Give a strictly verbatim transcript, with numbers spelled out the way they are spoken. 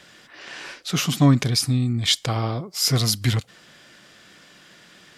Всъщност много интересни неща се разбират.